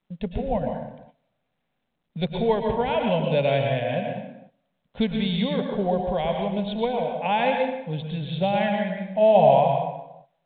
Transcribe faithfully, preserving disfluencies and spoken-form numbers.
to porn. The core problem that I had could be your core problem as well. I was desiring awe